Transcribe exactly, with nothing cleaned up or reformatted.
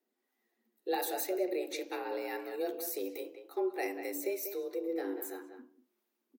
La sua sede principale a New York City comprende sei studi di danza.